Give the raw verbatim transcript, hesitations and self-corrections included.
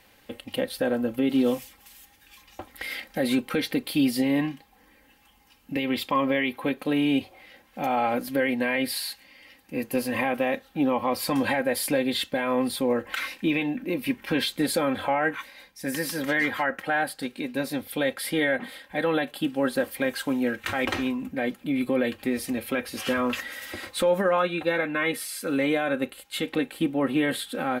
I can catch that on the video. As you push the keys in, they respond very quickly. Uh, it's very nice. It doesn't have that, you know, how some have that sluggish bounce, or even if you push this on hard, since this is very hard plastic, it doesn't flex here. I don't like keyboards that flex when you're typing, like you go like this and it flexes down. So overall, you got a nice layout of the Chiclet keyboard here. Uh,